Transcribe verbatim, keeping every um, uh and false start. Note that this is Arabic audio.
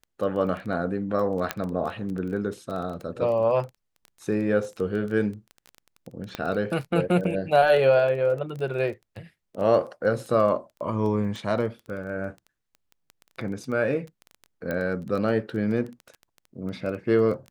طبعا احنا قاعدين بقى واحنا مروحين بالليل الساعة تلاتة، اه. سي يس تو هيفن ومش عارف. ايوه ايوه، لانا دل ري. اه يا اسطى، هو مش عارف آه، كان اسمها ايه؟ ذا نايت وي ميت ومش عارف ايه.